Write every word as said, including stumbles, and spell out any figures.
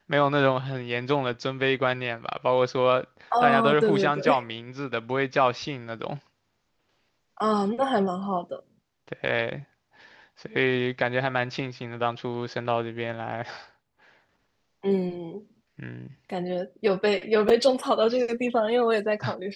没有那种很严重的尊卑观念吧，包括说大家都哦，是互相叫对对对，名字的，不会叫姓那种。啊，那还蛮好的。对，所以感觉还蛮庆幸的，当初升到这边来。嗯，嗯，感觉有被有被种草到这个地方，因为我也在考虑